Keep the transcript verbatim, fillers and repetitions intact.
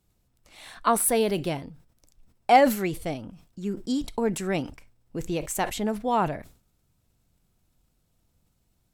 I'll say it again. Everything you eat or drink, with the exception of water,